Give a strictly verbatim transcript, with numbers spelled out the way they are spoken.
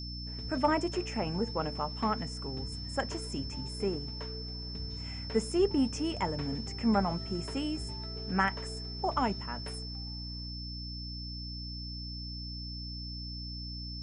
provided you train with one of our partner schools, such as C T C. The C B T element can run on P Cs, Macs or iPads.